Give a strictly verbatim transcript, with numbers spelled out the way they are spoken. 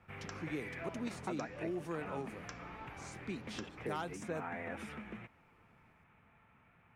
to create. What do we see like over and over? Speech. God said.